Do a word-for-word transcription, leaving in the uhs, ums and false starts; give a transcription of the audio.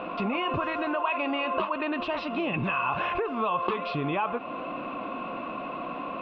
And then put it in the wagon and throw it in the trash again. Nah, this is all fiction, y'all.